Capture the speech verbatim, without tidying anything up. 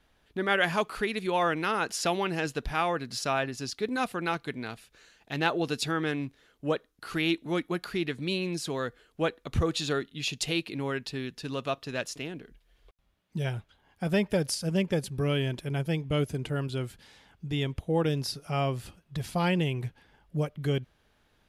No matter how creative you are or not, someone has the power to decide, is this good enough or not good enough? And that will determine what create what, what creative means or what approaches are you should take in order to to live up to that standard. Yeah, I think that's I think that's brilliant, and I think both in terms of the importance of defining what good